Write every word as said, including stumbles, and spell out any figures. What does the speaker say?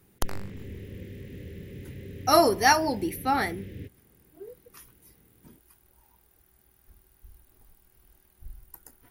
Oh, that will be fun.